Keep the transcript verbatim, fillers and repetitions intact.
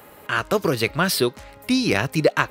atau proyek masuk, dia tidak akan